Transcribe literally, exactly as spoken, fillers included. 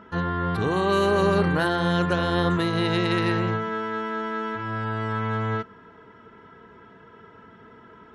torna da me.